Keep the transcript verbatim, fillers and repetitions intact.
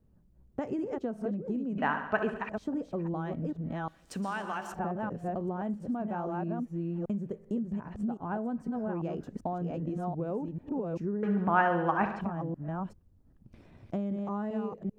that isn't just going to give me that, but it's actually aligned now to my lifestyle purpose, aligned to my values, and to the impact that I want to create on this world during my lifetime. And I